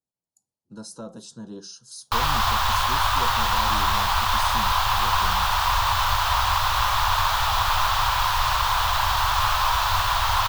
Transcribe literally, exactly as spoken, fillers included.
Достаточно лишь вспомнить о последствиях аварии на Фукусиме. Вот он.